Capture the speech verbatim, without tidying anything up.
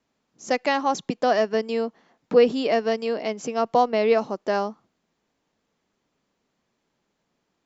Second Hospital Avenue Puay Hee Avenue and Singapore Marriott Hotel